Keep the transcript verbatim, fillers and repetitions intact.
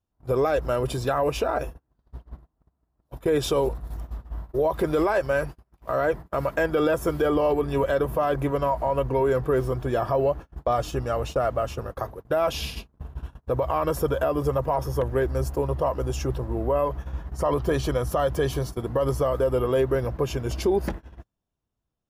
the light, man, which is Yahawashi. Okay, so walk in the light, man. All right, I'm going to end the lesson there, Lord, when you were edified, giving all honor, glory, and praise unto Yahweh. Ba'ashim Yahawashi, Ba'ashim Yakakwadash. Double honors to the elders and apostles of great millstone who taught me this truth and rule well. Salutation and citations to the brothers out there that are laboring and pushing this truth.